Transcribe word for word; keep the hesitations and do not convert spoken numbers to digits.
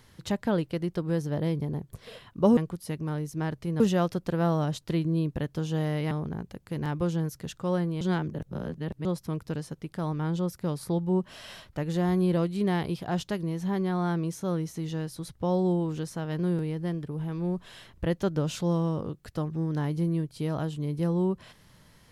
čakali, kedy to bude zverejnené. Bohužiaľ, Kuciak mali s Martinom. Bohužiaľ to trvalo až tri dní, pretože ja na také náboženské školenie, manželstvom, ktoré sa týkalo manželského sľubu, takže ani rodina ich až tak nezhaňala, mysleli si, že sú spolu, že sa venujú jeden druhému, preto došlo k tomu nájdeniu tiel až v nedeľu.